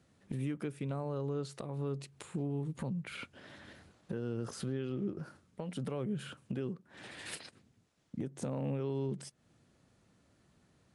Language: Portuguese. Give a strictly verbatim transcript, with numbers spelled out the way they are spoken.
viu que afinal ela estava tipo, pronto, a receber, pronto, drogas dele. E então ele